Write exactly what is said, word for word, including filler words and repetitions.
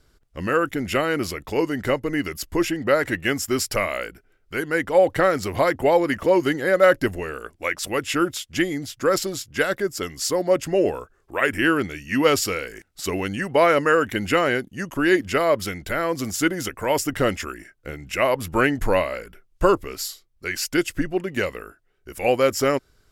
American Giant is a clothing company that's pushing back against this tide. They make all kinds of high-quality clothing and activewear, like sweatshirts, jeans, dresses, jackets, and so much more, right here in the U S A. So when you buy American Giant, you create jobs in towns and cities across the country. And jobs bring pride, purpose. They stitch people together. If all that sounds...